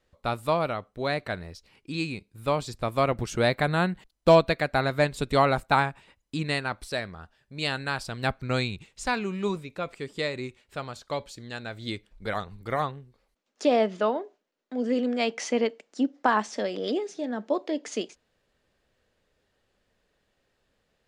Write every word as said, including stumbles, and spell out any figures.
τα δώρα που έκανες ή δώσεις τα δώρα που σου έκαναν, τότε καταλαβαίνεις ότι όλα αυτά είναι ένα ψέμα. Μια ανάσα, μια πνοή. Σαν λουλούδι κάποιο χέρι θα μας κόψει μια ναυγή. Γκραν, γκραν. Και εδώ μου δίνει μια εξαιρετική πάσα ο Ηλίας για να πω το εξής.